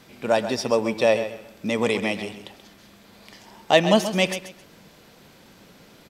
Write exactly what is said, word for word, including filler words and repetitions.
to Rajya Sabha, which I never imagined. I must make